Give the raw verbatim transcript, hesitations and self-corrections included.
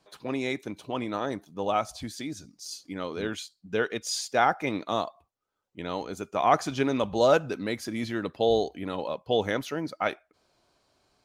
twenty-eighth and twenty-ninth the last two seasons. You know, there's there it's stacking up. You know, is it the oxygen in the blood that makes it easier to pull, you know, uh, pull hamstrings? I